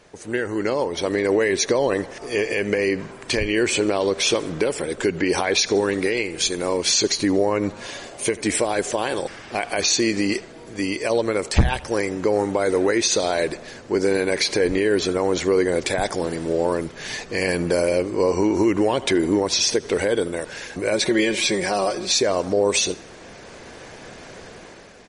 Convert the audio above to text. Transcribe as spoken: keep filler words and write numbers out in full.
From here, who knows? I mean, the way it's going, it, it may ten years from now look something different. It could be high-scoring games, you know, sixty-one fifty-five final. I, I see the the element of tackling going by the wayside within the next ten years, and no one's really going to tackle anymore. And and uh, well, who who'd want to? Who wants to stick their head in there? That's going to be interesting how see how Morrison